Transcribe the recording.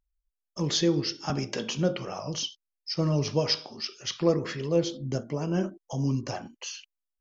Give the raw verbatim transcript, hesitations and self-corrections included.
Els seus hàbitats naturals són els boscos esclerofil·les de plana o montans.